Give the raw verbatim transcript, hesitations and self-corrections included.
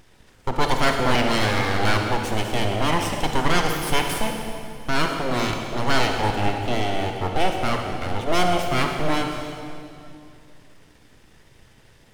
Οπότε θα έχουμε ένα box συνεχή ενημέρωση και το βράδυ στις έξι θα έχουμε μεγάλη προεδρική εκπομπή, θα έχουμε καλεσμένους, θα έχουμε